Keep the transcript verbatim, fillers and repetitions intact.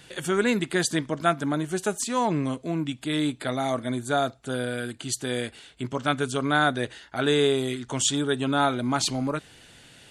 Fevelin di questa importante manifestazione, un di che ha organizzato eh, queste importanti giornate alle il Consiglio regionale Massimo Moratti.